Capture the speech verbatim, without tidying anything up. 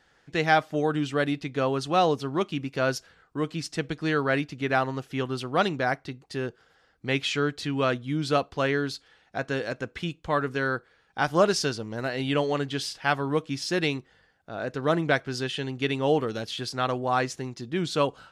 They have Ford, who's ready to go as well as a rookie, because rookies typically are ready to get out on the field as a running back to to make sure to uh, use up players at the at the peak part of their athleticism. And, and you don't want to just have a rookie sitting uh, at the running back position and getting older. That's just not a wise thing to do. So